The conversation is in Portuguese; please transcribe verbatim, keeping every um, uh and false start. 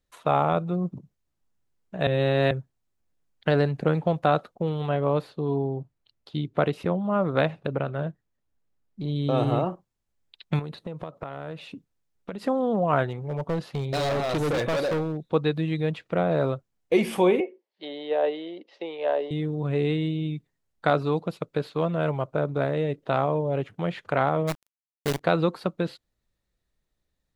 Passado, é, ela entrou em contato com um negócio que parecia uma vértebra, né? E Aham. muito tempo atrás, parecia um alien, uma coisa assim. E aí Ah, aquilo ali certo. Era... passou o poder do gigante pra ela. E foi? E aí, sim, aí o rei casou com essa pessoa, não era uma plebeia e tal, era tipo uma escrava. Ele casou com essa pessoa